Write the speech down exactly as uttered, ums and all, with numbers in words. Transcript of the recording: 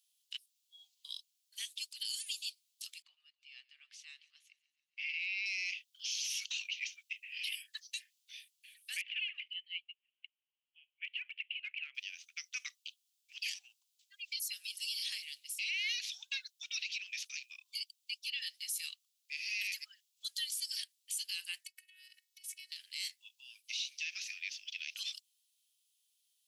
南極の海に飛び込むっていうアトラクションありますよ。ええー、すごいですね。めちゃめちゃじゃないですよね。めちゃめちゃキラキラみたいですか。なんかもちろんないですよ。水着で入るんですよ。ええー、そんなことできるんですか今。で、できるんですよ。ええー、でも本当にすぐすぐ上がってくるんですけどね。うん、で死んじゃいますよね。そうしないと。